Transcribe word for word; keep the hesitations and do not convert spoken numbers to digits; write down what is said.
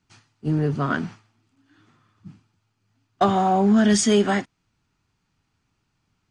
You move on. Oh, what a save. I